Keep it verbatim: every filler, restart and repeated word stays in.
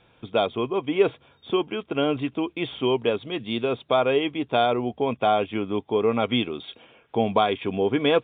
das rodovias sobre o trânsito e sobre as medidas para evitar o contágio do coronavírus. Com baixo movimento,